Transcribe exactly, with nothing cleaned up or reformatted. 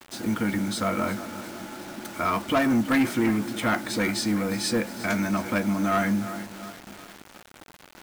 including the solo. Uh, I'll play them briefly with the track so you see where they sit, and then I'll play them on their own.